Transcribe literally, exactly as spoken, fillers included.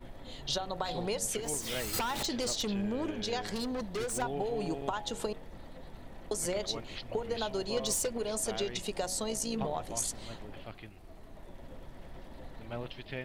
Já no bairro Mercês, parte deste muro de arrimo desabou e o pátio foi... O Z E D, Coordenadoria de Segurança de Edificações e Imóveis.